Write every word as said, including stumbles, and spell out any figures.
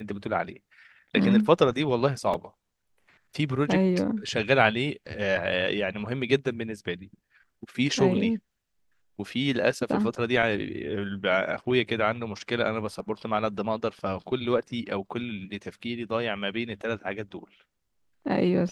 انت بتقول عليه. لكن امم. الفتره دي والله صعبه. في بروجكت ايوه. شغال عليه آه، يعني مهم جدا بالنسبه لي، وفي شغلي، ايوه. وفي للاسف صح. الفتره دي ع- اخويا كده عنده مشكله، انا بسبورت معاه على قد ما اقدر، فكل وقتي او كل تفكيري ضايع ما بين الثلاث حاجات دول. ايوه